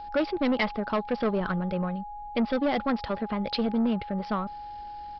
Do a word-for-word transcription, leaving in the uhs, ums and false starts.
Grace and Mary Esther called for Sylvia on Monday morning, and Sylvia at once told her friend that she had been named from the song.